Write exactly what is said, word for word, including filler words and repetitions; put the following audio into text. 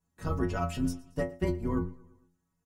coverage options that fit your